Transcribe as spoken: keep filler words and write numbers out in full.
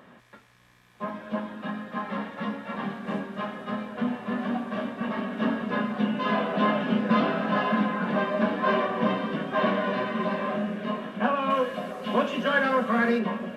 Hello, won't you join our party?